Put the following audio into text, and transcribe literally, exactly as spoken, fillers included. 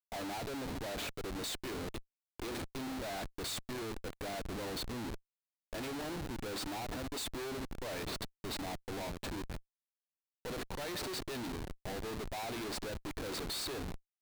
are not in the flesh but in the Spirit, if in fact the Spirit of God dwells in you. Anyone who does not have the Spirit of Christ does not belong to him. But if Christ is in you, although the body is dead because of sin,